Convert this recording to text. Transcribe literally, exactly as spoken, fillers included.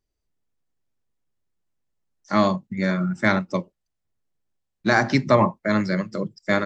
اه هي فعلا طبعا. لا اكيد طبعا، فعلا زي ما انت قلت فعلا.